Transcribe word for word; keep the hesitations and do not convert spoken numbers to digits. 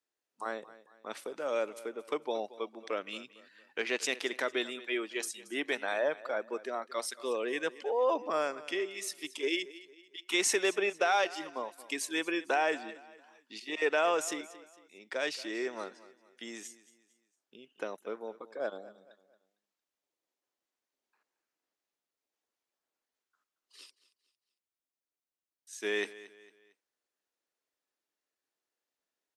Mas, mas foi da hora, foi, foi bom, foi bom pra mim. Eu já tinha aquele cabelinho meio Justin Bieber na época, aí botei uma calça colorida. Pô, mano, que isso, fiquei, fiquei celebridade, irmão, fiquei celebridade. Geral, assim, encaixei, mano, fiz. Então, foi bom pra caramba. Sei.